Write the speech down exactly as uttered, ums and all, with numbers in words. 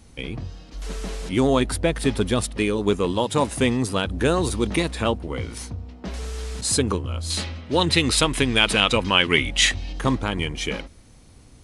You're expected to just deal with a lot of things that girls would get help with. Singleness. Wanting something that's out of my reach. Companionship.